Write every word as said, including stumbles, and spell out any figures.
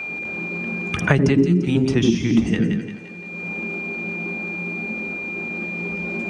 I didn't mean to shoot him.